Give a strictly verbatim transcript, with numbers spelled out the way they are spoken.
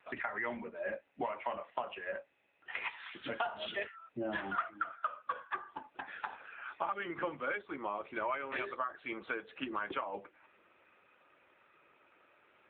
to carry on with it while trying to fudge it. Fudge it? Yeah. I mean, conversely, Mark, you know, I only had the vaccine to, to keep my job.